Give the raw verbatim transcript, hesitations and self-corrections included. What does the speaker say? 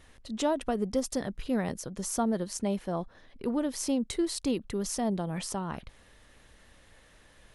To judge by the distant appearance of the summit of Snaefell, it would have seemed too steep to ascend on our side.